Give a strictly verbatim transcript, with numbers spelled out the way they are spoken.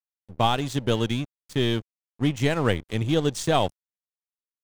body's ability to regenerate and heal itself.